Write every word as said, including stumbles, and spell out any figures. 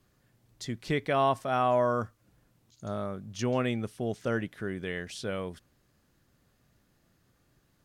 to kick off our uh, joining the full thirty crew there. So